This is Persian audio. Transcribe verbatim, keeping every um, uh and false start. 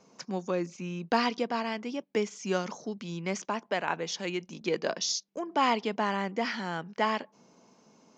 موازی برگ برنده بسیار خوبی نسبت به روش‌های دیگه داشت. اون برگ برنده هم در